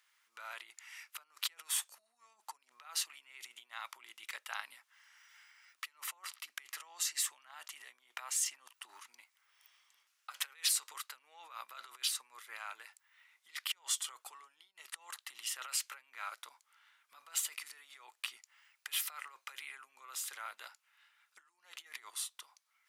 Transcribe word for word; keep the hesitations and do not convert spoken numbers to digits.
Bari fanno chiaroscuro con i basoli neri di Napoli e di Catania. Pianoforti petrosi suonati dai miei passi notturni. Attraverso Porta Nuova vado verso Monreale. Il chiostro a colonnine tortili sarà sprangato, ma basta chiudere gli occhi per farlo apparire lungo la strada. Luna di Ariosto.